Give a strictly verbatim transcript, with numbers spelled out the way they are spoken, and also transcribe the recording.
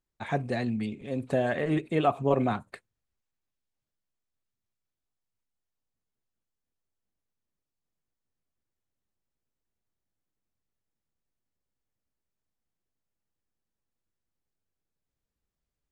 حد علمي. انت ايه إيه الاخبار معك؟